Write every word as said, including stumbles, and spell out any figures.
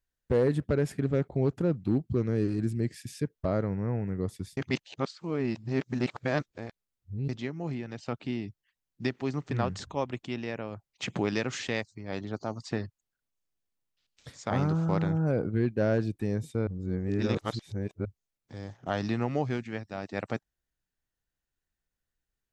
pede, parece que ele vai com outra dupla, né? E eles meio que se separam, não é um negócio assim? Repetindo foi Rebelic Man, é, Hum, Edir morria, né? Só que depois no final hum. descobre que ele era, tipo, ele era o chefe, aí ele já tava se, saindo fora, né? Ah, verdade, tem essa. Ele, Ele é, aí ele não morreu de verdade, era pra